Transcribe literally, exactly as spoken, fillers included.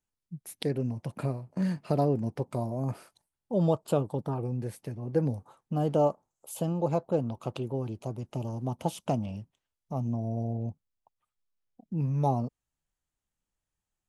つけるのとか、払うのとか、思っちゃうことあるんですけど、でも、この間、せんごひゃくえんのかき氷食べたら、まあ確かに、あのーまあ、